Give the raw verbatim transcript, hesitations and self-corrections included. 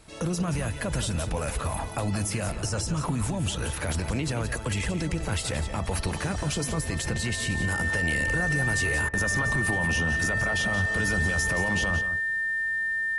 Rozmawia Katarzyna Polewko. Audycja Zasmakuj w Łomży w każdy poniedziałek o dziesiątej piętnaście, a powtórka o szesnastej czterdzieści na antenie Radia Nadzieja. Zasmakuj w Łomży. Zaprasza prezydent miasta Łomża